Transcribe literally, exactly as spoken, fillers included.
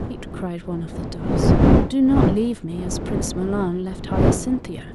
Wait, cried one of the doves. Do not leave me as Prince Milan left Hyacinthia.